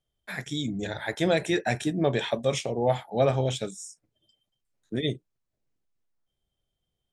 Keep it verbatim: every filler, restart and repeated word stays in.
حكيم يعني حكيم اكيد اكيد ما بيحضرش ارواح ولا هو شاذ. ليه؟